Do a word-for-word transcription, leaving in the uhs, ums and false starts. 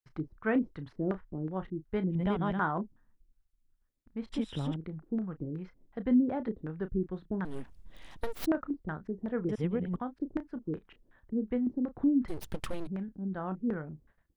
He's disgraced himself by what he's been and done now. Mister Slide in former days had been the editor of the People's Banner, and circumstances had arisen in consequence of which there had been some acquaintance between him and our hero,